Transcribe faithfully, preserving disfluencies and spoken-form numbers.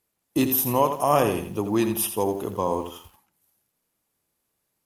It's not I the wind spoke about.